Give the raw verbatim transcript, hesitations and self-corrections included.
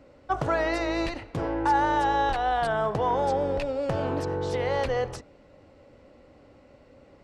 Afraid I won't shed it.